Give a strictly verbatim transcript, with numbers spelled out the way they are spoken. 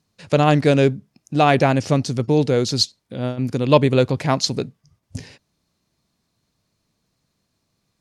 then I'm going to lie down in front of the bulldozers. I'm going to lobby the local council that